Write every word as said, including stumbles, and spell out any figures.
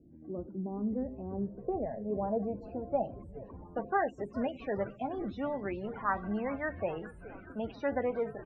look longer and bigger. You want to do two things. The first is to make sure that any jewelry you have near your face, make sure that it is